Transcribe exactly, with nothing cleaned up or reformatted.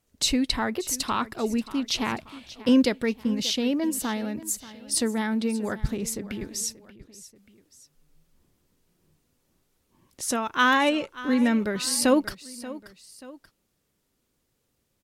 Two Targets Talk, a weekly chat aimed at breaking the shame and silence surrounding workplace abuse. So I remember so, so